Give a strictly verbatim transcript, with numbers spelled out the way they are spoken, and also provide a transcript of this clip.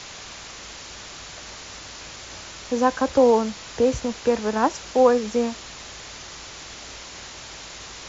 zakatoon песня в первый раз в поезде